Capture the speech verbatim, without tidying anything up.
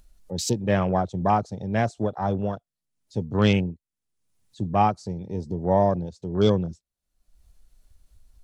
or sitting down watching boxing. And that's what I want to bring to boxing, is the rawness, the realness.